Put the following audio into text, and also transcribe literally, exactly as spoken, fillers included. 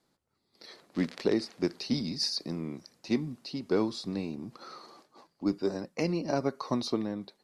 Replace the T's in Tim Tebow's name with any other consonant